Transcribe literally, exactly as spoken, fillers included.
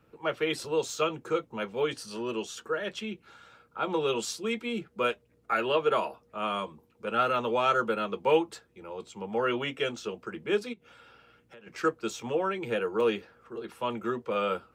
My face is a little sun-cooked. My voice is a little scratchy. I'm a little sleepy, but I love it all. Um, been out on the water, been on the boat. You know, it's Memorial Weekend, so I'm pretty busy. Had a trip this morning. Had a really, really fun group of